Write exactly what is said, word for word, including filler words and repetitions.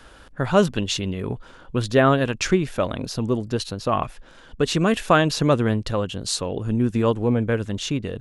Her husband, she knew, was down at a tree felling some little distance off, but she might find some other intelligent soul who knew the old woman better than she did.